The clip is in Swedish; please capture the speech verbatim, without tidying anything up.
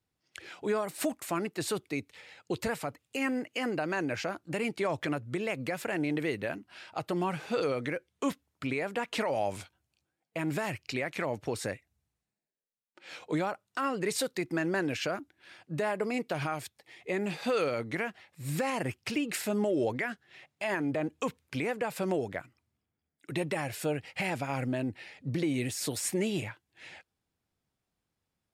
Och jag har fortfarande inte suttit och träffat en enda människa där inte jag har kunnat belägga för den individen att de har högre upplevda krav än verkliga krav på sig. Och jag har aldrig suttit med en människa där de inte har haft en högre verklig förmåga än den upplevda förmågan. Och det är därför hävarmen blir så sned.